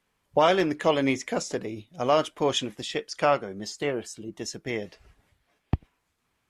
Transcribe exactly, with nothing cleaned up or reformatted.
While in the colony's custody, a large portion of the ship's cargo mysteriously disappeared.